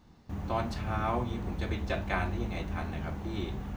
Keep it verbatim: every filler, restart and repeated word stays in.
ตอนเช้านี้ผมจะไปจัดการได้ยังไงทันนะครับพี่